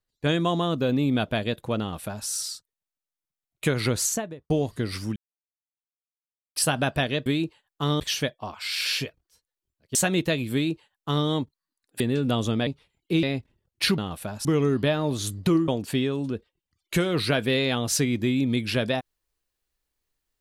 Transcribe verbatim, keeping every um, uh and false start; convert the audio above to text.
Puis à un moment donné, il m'apparaît de quoi d'en face que je savais pas que je voulais. Ça m'apparaît en je fais « Ah, oh, shit! Okay. » Ça m'est arrivé en vinyle dans un magasin et chou en face. Buller Bells deux Goldfield que j'avais en C D, mais que j'avais